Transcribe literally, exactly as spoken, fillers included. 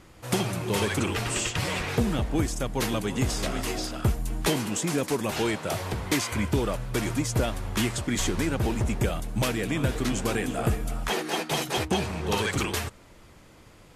Punto de Cruz. Una apuesta por la belleza. Conducida por la poeta, escritora, periodista y exprisionera política María Elena Cruz Varela. Punto de Cruz.